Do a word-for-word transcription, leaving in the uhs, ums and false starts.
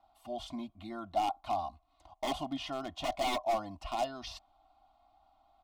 full sneak gear dot com. Also be sure to check out our entire